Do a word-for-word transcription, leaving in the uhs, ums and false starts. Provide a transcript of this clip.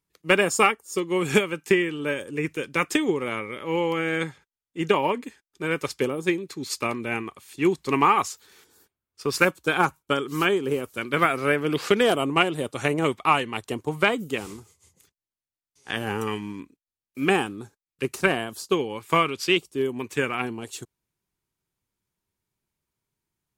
med det sagt så går vi över till eh, lite datorer. Och eh, idag, när detta spelades in, torsdagen den fjortonde mars, så släppte Apple möjligheten, den här revolutionerande möjligheten att hänga upp iMacen på väggen. Um, men det krävs då, förut så gick det ju att montera iMac